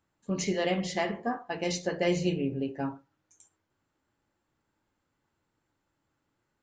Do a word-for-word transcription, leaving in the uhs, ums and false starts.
Considerem certa aquesta tesi bíblica.